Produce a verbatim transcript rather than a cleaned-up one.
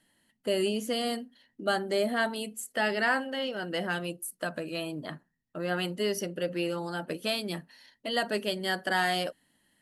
Te dicen bandeja mixta grande y bandeja mixta pequeña. Obviamente yo siempre pido una pequeña. En la pequeña trae